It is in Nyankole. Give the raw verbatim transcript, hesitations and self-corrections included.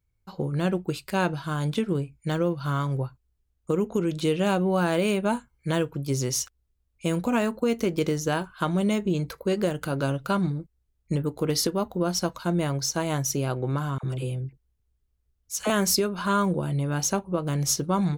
aho narikuhika aha bihangirwe nari obuhangwa orikurugirira aha bi wareeba narikugyezesa. Enkora y'okwetegyereza hamwe n'ebintu kwegarukagarukamu nibikoresibwa kubaasa kuhamya ngu sayansi yaguma aha murembe. Sayansi y'obuhangwa nebaasa kubaganisibwamu